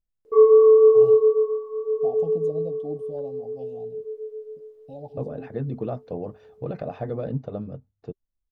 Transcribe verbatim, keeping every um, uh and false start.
فأعتقد زي ما أنت بتقول فعلا والله يعني كلامك طبعا مظبوط. الحاجات دي كلها اتطورت. اقول لك على حاجه بقى، انت لما